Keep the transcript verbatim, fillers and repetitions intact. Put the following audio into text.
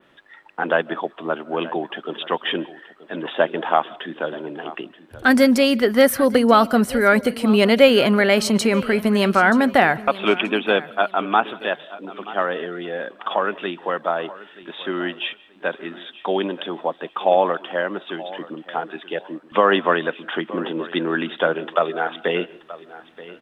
and I'd be hopeful that it will go to construction in the second half of two thousand nineteen. And indeed, this will be welcome throughout the community in relation to improving the environment there? Absolutely. There's a, a massive deficit in the Falcarragh area currently, whereby the sewage that is going into what they call or term a sewage treatment plant is getting very, very little treatment and has been released out into Ballynass Bay.